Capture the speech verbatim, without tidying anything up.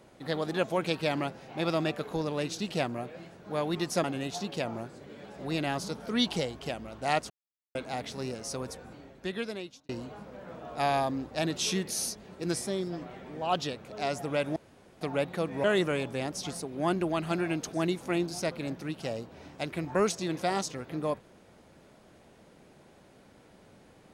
Okay, well, they did a four K camera. Maybe they'll make a cool little H D camera. Well, we did something on an H D camera. We announced a three K camera. That's what it actually is. So it's bigger than H D, um, and it shoots in the same logic as the Red one. The Red Code, very, very advanced, just one to one hundred twenty frames a second in three K, and can burst even faster. It can go up